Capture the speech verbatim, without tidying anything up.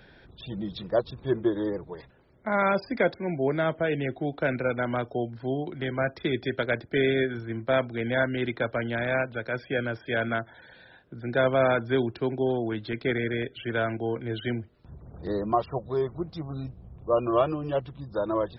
chinhu ichi ngachipembererwe. Asika tinomboona paine kukandirana makobvu nematete pakati peZimbabwe neAmerica panyaya dzakasiyana siyana dzingava dzeutongo hwejekerere, zvirango nezvimwe. E, mashoko ekuti vanhu vanonyatukidzana vachi